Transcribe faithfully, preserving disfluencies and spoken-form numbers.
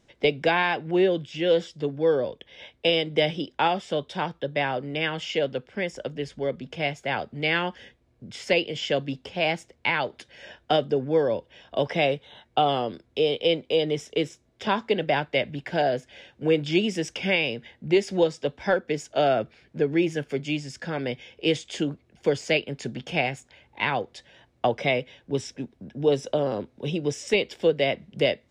that God will judge the world, and that he also talked about, now shall the prince of this world be cast out. Now Satan shall be cast out of the world. Okay. Um, and, and, and it's, it's talking about that because when Jesus came, this was the purpose of the reason for Jesus coming, is to, for Satan to be cast out. Okay. Was, was, um, he was sent for that, that,